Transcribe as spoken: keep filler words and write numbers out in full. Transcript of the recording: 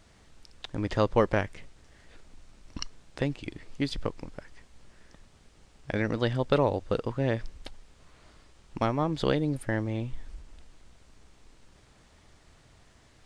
And we teleport back. Thank you. Here's your Pokemon pack. I didn't really help at all, but okay. My mom's waiting for me.